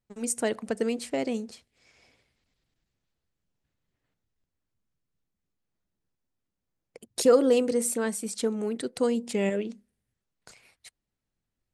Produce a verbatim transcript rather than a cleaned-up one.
uma história completamente diferente. Que eu lembro, assim, eu assistia muito Tom e Jerry.